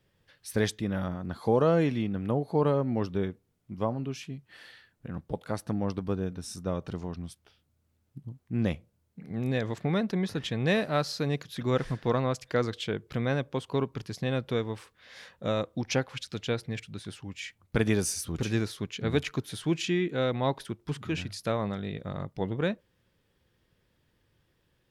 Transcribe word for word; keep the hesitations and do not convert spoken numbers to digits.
срещи на, на хора или на много хора, може да е двама души. Подкаста може да бъде да създава тревожност. Не. Не, в момента мисля, че не. Аз, ние като си говорихме по-рано, аз ти казах, че при мен е по-скоро притеснението е в а, очакващата част нещо да се случи. Преди да се случи. Преди да се случи. А вече като се случи, а, малко се отпускаш да. И ти става, нали, а, по-добре.